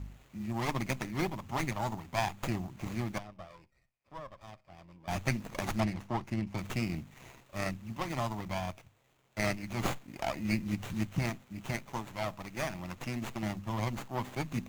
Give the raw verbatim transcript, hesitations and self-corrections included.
you were able to get the, you were able to bring it all the way back too, because you were down by twelve at halftime, and I think as many as fourteen, fifteen, and you bring it all the way back, and you just uh, you, you you can't you can't close it out. But again, when a team's going to go ahead and score fifty